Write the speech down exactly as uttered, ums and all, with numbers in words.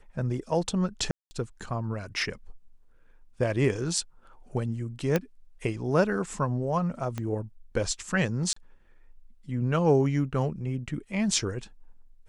and the ultimate test of comradeship. That is, when you get a letter from one of your best friends, you know you don't need to answer it